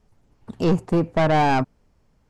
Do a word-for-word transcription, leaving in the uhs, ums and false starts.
este, para